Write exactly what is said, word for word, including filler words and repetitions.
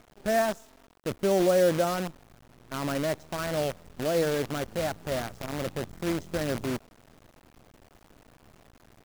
pass, the fill layer done. Now my next final layer is my cap pass. I'm going to put three stringer beads